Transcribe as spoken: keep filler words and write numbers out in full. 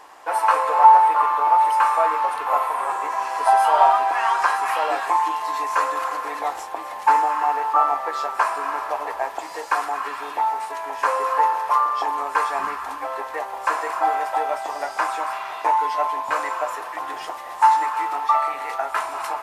Là c'est que Dora, t'as fait que Dora, qu'est-ce qu'il fallait, moi je t'ai pas commandé, que c'est ça la vie, c'est ça la vie, tout petit j'essaie de trouver l'inspi, mais mon mal-être m'empêche à force de me parler à tue-tête, maman désolé pour ce que je t'ai fait, je n'aurais jamais voulu te perdre, ce texte me restera sur la conscience, tant que je rappe je ne connais pas cette pute de chant, si je n'ai plus donc j'écrirai avec mon sang.